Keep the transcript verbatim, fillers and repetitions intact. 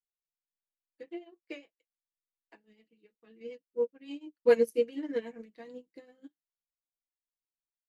Creo que, a ver, yo cuál descubrí, bueno, sí vi la naranja mecánica.